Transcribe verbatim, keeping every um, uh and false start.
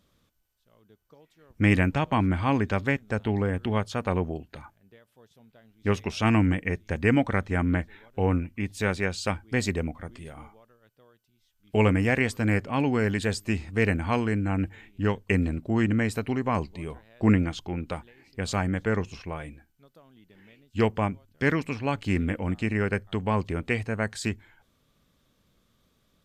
Meidän tapamme hallita vettä tulee tuhatsataluvulta. Joskus sanomme, että demokratiamme on itse asiassa vesidemokratiaa. Olemme järjestäneet alueellisesti veden hallinnan jo ennen kuin meistä tuli valtio, kuningaskunta, ja saimme perustuslain. Jopa perustuslakiimme on kirjoitettu valtion tehtäväksi